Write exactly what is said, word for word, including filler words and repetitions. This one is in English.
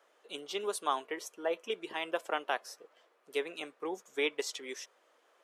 The engine was mounted slightly behind the front axle, giving improved weight distribution.